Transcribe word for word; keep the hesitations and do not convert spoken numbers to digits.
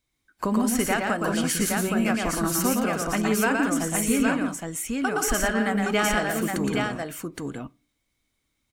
¿Cómo será cuando Jesús venga por nosotros a llevarnos al cielo? Vamos a dar una mirada al futuro.